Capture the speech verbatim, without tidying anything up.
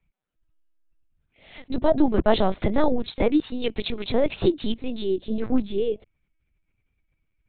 Ну подумай, пожалуйста, научное объяснение, почему человек сидит на диете, не худеет.